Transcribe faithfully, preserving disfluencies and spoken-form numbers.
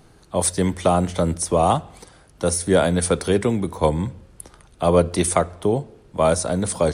Auf dem Plan stand zwar, dass wir eine Vertretung bekommen, aber de facto war es eine Freistellung.